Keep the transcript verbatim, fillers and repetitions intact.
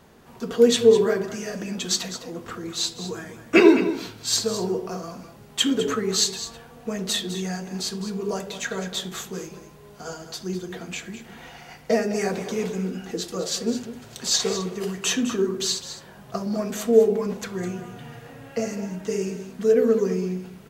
The police will arrive at the abbey and just take all the priests away. So um, two of the priests went to the abbey and said, we would like to try to flee, uh, to leave the country. And the abbey gave them his blessing. So there were two groups, um, one four, one three, and they literally